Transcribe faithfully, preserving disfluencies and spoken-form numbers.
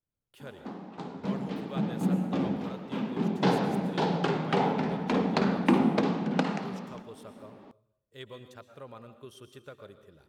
କ୍ଷରେ ବଢ଼ୁଥିବା ଦେଶାନ୍ତର ଭାରତୀୟ ଗୋଷ୍ଠୀ ଶାସ୍ତ୍ରୀୟ ପୃଷ୍ଠପୋଷକ ଏବଂ ଛାତ୍ରମାନଙ୍କୁ ସୂଚିତ କରିଥିଲା।